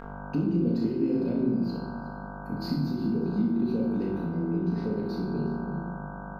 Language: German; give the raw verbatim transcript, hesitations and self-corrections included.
Die Materie hat eine Lösung, entzieht sich jedoch jeglicher elektromagnetischer Wechselwirkungen.